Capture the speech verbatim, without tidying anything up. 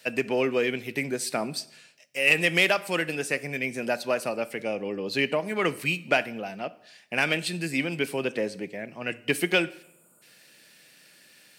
at the ball were even hitting the stumps. And they made up for it in the second innings, and that's why South Africa rolled over. So you're talking about a weak batting lineup. And I mentioned this even before the test began. On a difficult